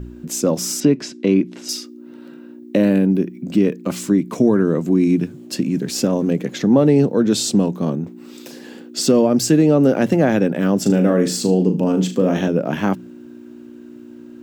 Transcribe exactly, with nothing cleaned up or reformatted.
sell six eighths and get a free quarter of weed to either sell and make extra money or just smoke on. So I'm sitting on the, I think I had an ounce and I'd already sold a bunch, but I had a half.